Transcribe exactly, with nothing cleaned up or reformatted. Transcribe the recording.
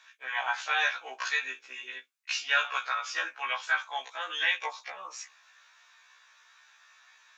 euh, à faire auprès de tes clients potentiels pour leur faire comprendre l'importance